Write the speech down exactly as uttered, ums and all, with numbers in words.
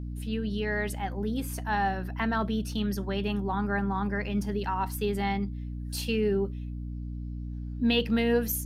few years at least of M L B teams waiting longer and longer into the offseason to make moves